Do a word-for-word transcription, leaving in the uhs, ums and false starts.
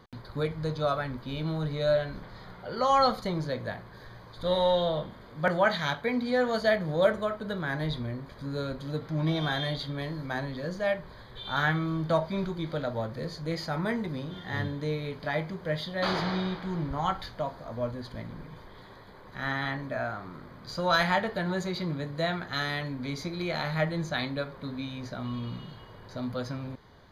quit the job and came over here, and a lot of things like that. So but what happened here was that word got to the management, to the to the Pune management managers, that I'm talking to people about this. They summoned me and they tried to pressurize me to not talk about this to anybody. And um, so I had a conversation with them, and basically I hadn't signed up to be some some person